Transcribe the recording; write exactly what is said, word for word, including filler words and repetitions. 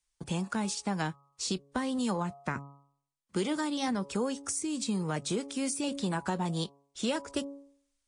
展開したが、失敗に終わった。ブルガリアの教育水準はじゅうきゅうせいきなかばに飛躍的